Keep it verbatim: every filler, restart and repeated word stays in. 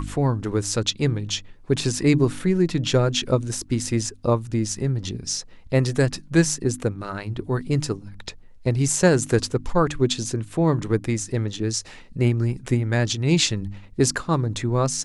formed with such image, which is able freely to judge of the species of these images, and that this is the mind or intellect. And he says that the part which is informed with these images, namely the imagination, is common to us